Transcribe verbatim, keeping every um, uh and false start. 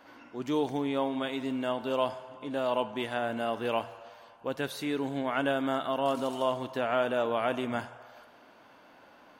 وجوه يومئذ ناظرة إلى ربها ناظرة. وتفسيره على ما أراد الله تعالى وعلمه